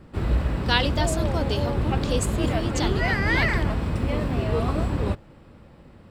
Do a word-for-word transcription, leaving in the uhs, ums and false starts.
कालिदासଙ୍କ ଦେହକୁ ଠେସି ହୋଇ ଚାଲିବାକୁ ଲାଗିଲା।